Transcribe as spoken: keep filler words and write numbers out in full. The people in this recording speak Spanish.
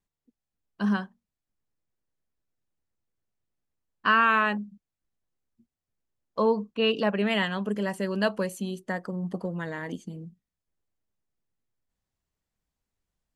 Ajá. Ah, ok, la primera, ¿no? Porque la segunda, pues sí está como un poco mala, dicen.